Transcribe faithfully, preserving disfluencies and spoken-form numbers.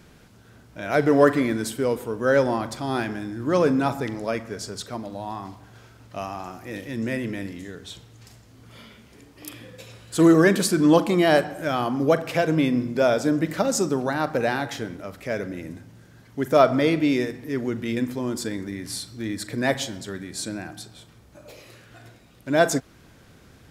And I've been working in this field for a very long time, and really nothing like this has come along uh, in, in many, many years. So we were interested in looking at um, what ketamine does, and because of the rapid action of ketamine, we thought maybe it, it would be influencing these, these connections or these synapses. And that's